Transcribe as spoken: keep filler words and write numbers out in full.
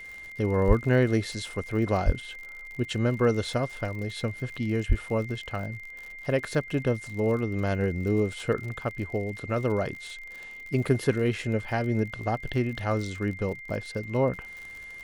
They were ordinary leases for three lives, which a member of the South family, some fifty years before this time, had accepted of the lord of the manor in lieu of certain copyholds and other rights, in consideration of having the dilapidated houses rebuilt by said lord.